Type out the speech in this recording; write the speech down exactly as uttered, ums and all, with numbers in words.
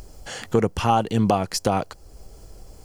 Go to pod inbox dot com.